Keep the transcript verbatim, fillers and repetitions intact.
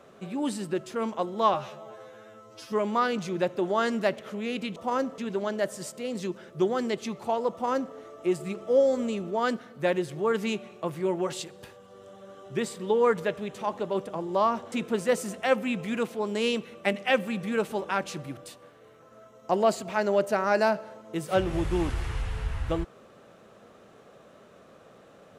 uses the term Allah to remind you that the one that created you, the one that sustains you, the one that you call upon, is the only one that is worthy of your worship. This Lord that we talk about, Allah, He possesses every beautiful name and every beautiful attribute. Allah subhanahu wa ta'ala is Al-Wudud.